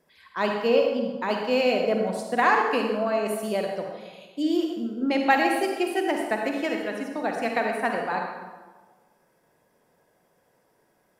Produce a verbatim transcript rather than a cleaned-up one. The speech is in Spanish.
Hay que, hay que demostrar que no es cierto. Y me parece que esa es la estrategia de Francisco García Cabeza de Vaca.